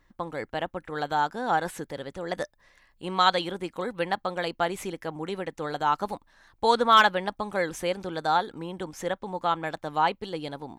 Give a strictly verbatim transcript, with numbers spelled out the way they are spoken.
விண்ணப்பங்கள் பெறப்பட்டுள்ளதாக அரசு தெரிவித்துள்ளது. இம்மாத இறுதிக்குள் விண்ணப்பங்களை பரிசீலிக்க முடிவெடுத்துள்ளதாகவும், போதுமான விண்ணப்பங்கள் சேர்ந்துள்ளதால் மீண்டும் சிறப்பு முகாம் நடத்த வாய்ப்பில்லை எனவும்